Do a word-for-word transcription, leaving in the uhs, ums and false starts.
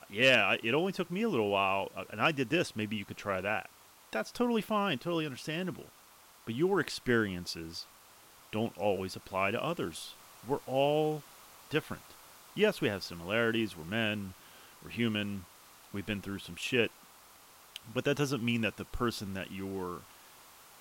Yeah, it only took me a little while, and I did this. Maybe you could try that. That's totally fine, totally understandable. But your experiences don't always apply to others. We're all different. Yes, we have similarities. We're men. We're human. We've been through some shit. But that doesn't mean that the person that you're